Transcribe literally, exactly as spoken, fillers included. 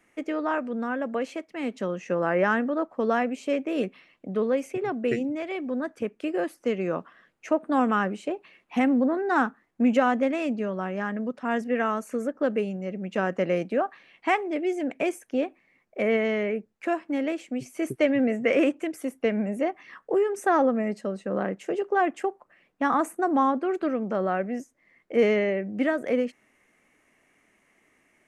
ediyorlar, bunlarla baş etmeye çalışıyorlar. Yani bu da kolay bir şey değil. Dolayısıyla Peki. beyinleri buna tepki gösteriyor. Çok normal bir şey. Hem bununla mücadele ediyorlar. Yani bu tarz bir rahatsızlıkla beyinleri mücadele ediyor. Hem de bizim eski e, köhneleşmiş sistemimizde, eğitim sistemimize uyum sağlamaya çalışıyorlar. Çocuklar çok ya aslında mağdur durumdalar. Biz e, biraz eleştiriyoruz